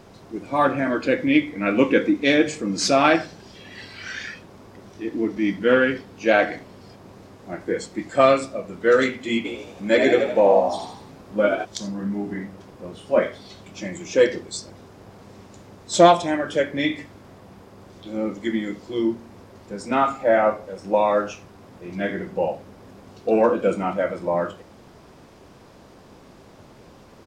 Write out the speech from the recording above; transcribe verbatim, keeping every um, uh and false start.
with hard hammer technique, and I looked at the edge from the side, it would be very jagged, like this, because of the very deep negative balls left from removing those flakes to change the shape of this thing. Soft hammer technique, uh, to give you a clue, does not have as large a negative ball, or it does not have as large